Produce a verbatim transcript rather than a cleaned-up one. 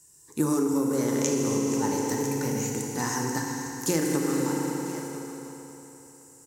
johon Robert ei ollut välittänyt perehdyttää häntä kertomalla